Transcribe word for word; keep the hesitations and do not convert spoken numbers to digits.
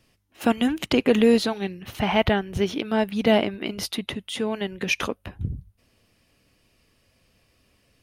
Vernünftige Lösungen verheddern sich immer wieder im Institutionengestrüpp.